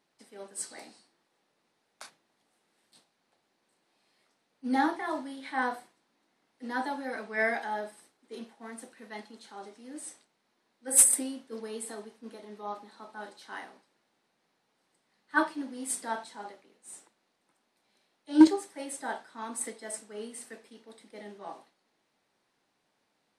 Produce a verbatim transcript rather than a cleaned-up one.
to feel this way. Now that we have, now that we're aware of the importance of preventing child abuse, let's see the ways that we can get involved and help out a child. How can we stop child abuse? angels place dot com suggests ways for people to get involved.